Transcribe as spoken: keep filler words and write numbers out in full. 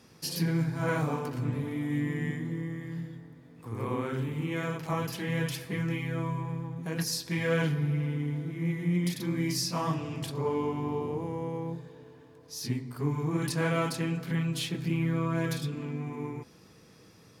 To help me. Gloria Patri et Filio et Spiritui Sancto, sicut erat in principio et nunc